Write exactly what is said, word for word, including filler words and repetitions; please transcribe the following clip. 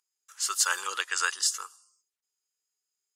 социального доказательства.